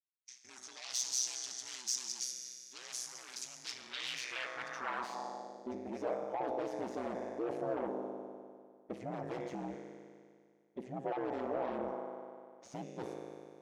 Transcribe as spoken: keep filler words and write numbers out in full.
In Colossians chapter three, it says this, therefore, if you've been raised up with Christ, he's Paul's basically saying, therefore, if you have victory, if you've already won, seek the